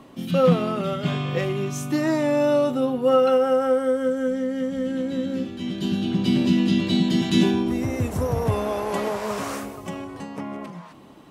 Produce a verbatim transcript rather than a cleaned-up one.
But and you're still the one before.